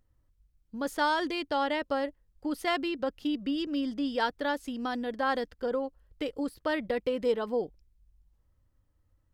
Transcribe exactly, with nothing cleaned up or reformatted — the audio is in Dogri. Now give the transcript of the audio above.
मसाल दे तौरै पर, कुसै बी बक्खी बीह् मील दी यात्रा सीमा निर्धारत करो ते उस पर डटे दे र'वो।